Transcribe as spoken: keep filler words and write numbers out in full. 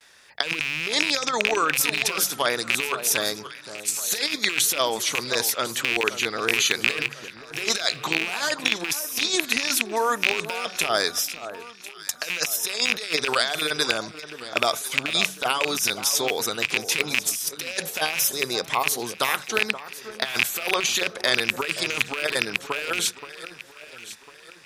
And with many other words did he testify and exhort, saying, Save yourselves from this untoward generation. And they that gladly received his word were baptized. And the same day there were added unto them about three thousand souls, and they continued steadfastly in the apostles' doctrine and fellowship and in breaking of bread and in prayers.